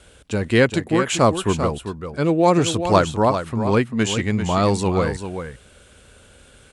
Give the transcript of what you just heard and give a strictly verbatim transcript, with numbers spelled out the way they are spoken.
Gigantic, Gigantic workshops, workshops were, built, were built, and a water, and a supply, water supply brought from Lake Michigan, Michigan miles away. away.